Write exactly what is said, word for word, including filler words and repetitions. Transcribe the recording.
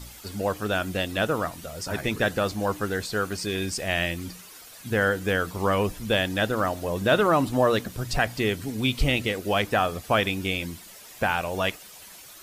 more for them than NetherRealm does. I, I think agree. that does more for their services and their their growth than NetherRealm will. NetherRealm's more like a protective, we can't get wiped out of the fighting game battle. Like,